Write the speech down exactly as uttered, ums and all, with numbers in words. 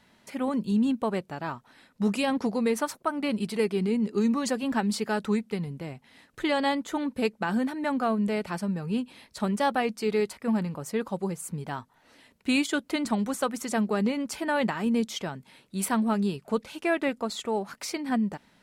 새로운 이민법에 따라 무기한 구금에서 석방된 이들에게는 의무적인 감시가 도입되는데 풀려난 총 백사십일 명 가운데 다섯 명이 전자발찌를 착용하는 것을 거부했습니다. 빌 쇼튼 정부 서비스 장관은 채널 나인에 출연, 이 상황이 곧 해결될 것으로 확신한다.